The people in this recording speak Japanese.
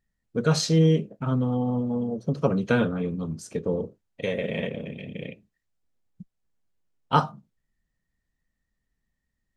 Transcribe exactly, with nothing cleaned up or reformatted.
昔、あのー本当多分似たような内容なんですけど、えー、あ、